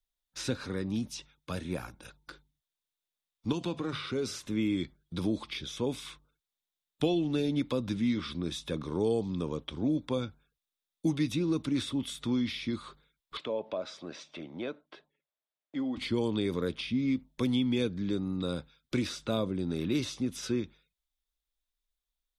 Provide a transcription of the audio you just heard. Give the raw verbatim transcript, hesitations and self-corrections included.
сохранить порядок. Но по прошествии двух часов полная неподвижность огромного трупа убедила присутствующих, что опасности нет, и ученые-врачи по немедленно приставленной лестнице